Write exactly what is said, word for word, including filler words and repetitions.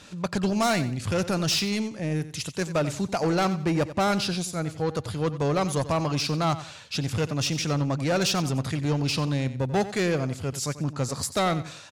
בכדור מים, נבחרת האנשים תשתתף באליפות העולם ביפן, שש עשרה הנבחרות הבחירות בעולם, זו הפעם הראשונה שנבחרת האנשים שלנו מגיעה לשם, זה מתחיל ביום ראשון בבוקר, הנבחרת תשחק מול קזחסטן,